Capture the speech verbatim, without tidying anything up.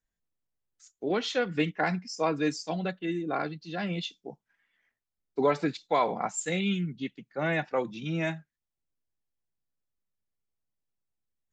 Poxa, vem carne que só, às vezes só um daquele lá a gente já enche, pô. Tu gosta de qual? A cem, de picanha, fraldinha?